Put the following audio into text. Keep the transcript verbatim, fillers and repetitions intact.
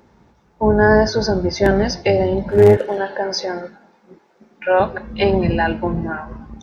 Una de sus ambiciones era incluir una canción rock en el álbum nuevo.